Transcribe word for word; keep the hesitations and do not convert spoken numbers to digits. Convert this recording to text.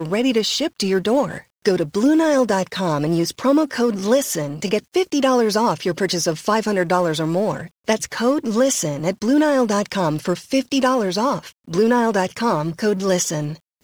ready to ship to your door. Go to Blue Nile dot com and use promo code LISTEN to get fifty dollars off your purchase of five hundred dollars or more. That's code LISTEN at Blue Nile dot com for fifty dollars off. Blue Nile dot com, code LISTEN.